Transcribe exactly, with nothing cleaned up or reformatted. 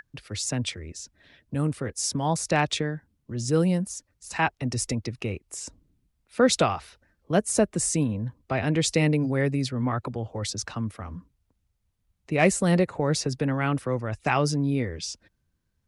for centuries, known for its small stature, resilience, and distinctive gaits. First off, let's set the scene by understanding where these remarkable horses come from. The Icelandic horse has been around for over a thousand years.